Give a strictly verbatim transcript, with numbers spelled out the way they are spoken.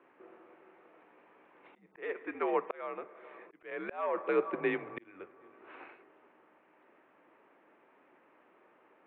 ഇദ്ദേഹത്തിന്റെ ഒട്ടകമാണ് ഇപ്പൊ എല്ലാ ഒട്ടകത്തിന്റെയും നില്ല്.